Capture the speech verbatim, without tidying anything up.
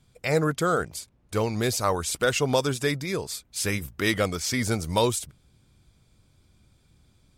and returns. Don't miss our special Mother's Day deals. Save big on the season's most